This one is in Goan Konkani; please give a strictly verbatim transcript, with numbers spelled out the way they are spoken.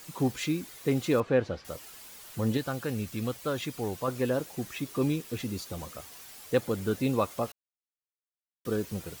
खुबशीं तेंची अफेर्स आसतात, म्हणजे तांकां नितिमत्ता अशी पळोवपाक गेल्यार खुबशी कमी अशी दिसता म्हाका. ते पद्दतीन वागपाक प्रयत्न करतात.